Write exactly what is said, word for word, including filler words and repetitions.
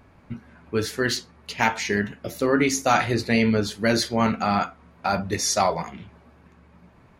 was first captured, authorities thought his name was Rezwan-i Abdessalam.